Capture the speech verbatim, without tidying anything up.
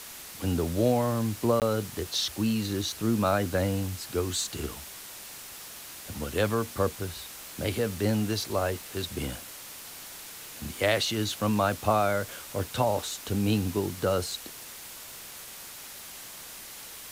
when the warm blood that squeezes through my veins goes still, and whatever purpose may have been this life has been, and the ashes from my pyre are tossed to mingle dust